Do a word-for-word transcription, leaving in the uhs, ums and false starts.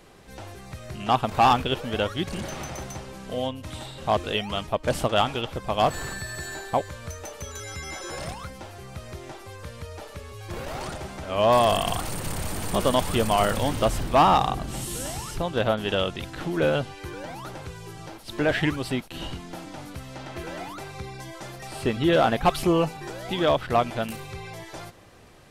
nach ein paar Angriffen wieder wütend und hat eben ein paar bessere Angriffe parat. Au. Ja. Und dann noch viermal und das war's. Und wir hören wieder die coole Splash Hill Musik. Sehen hier eine Kapsel, die wir aufschlagen können.